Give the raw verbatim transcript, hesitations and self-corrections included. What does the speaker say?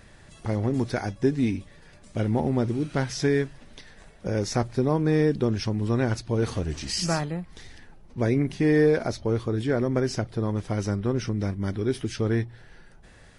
پیام‌های متعددی برای ما اومده بود. بحث ثبت نام دانش آموزان از پای خارجی است. بله. و اینکه از پای خارجی الان برای ثبت نام فرزندانشون در مدارس دچار